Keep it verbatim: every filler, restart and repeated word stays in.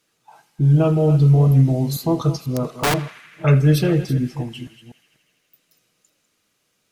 L'amendement numéro cent quatre-vingt-un a déjà été défendu.